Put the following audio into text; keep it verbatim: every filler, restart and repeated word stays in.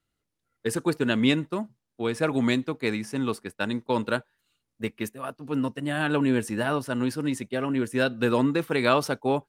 ese cuestionamiento o ese argumento que dicen los que están en contra de que este vato, pues, no tenía la universidad, o sea, no hizo ni siquiera la universidad. ¿De dónde fregado sacó